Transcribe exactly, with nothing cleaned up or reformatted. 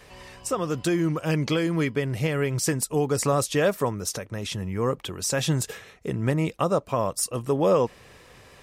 Some of the doom and gloom we've been hearing since August last year, from the stagnation in Europe to recessions in many other parts of the world.